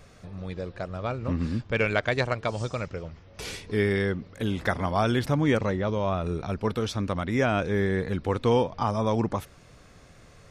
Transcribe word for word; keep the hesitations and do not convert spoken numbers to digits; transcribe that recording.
muy del carnaval, ¿no? Uh-huh. Pero en la calle arrancamos hoy con el pregón. Eh, el carnaval está muy arraigado al, al puerto de Santa María. Eh, el puerto ha dado agrupación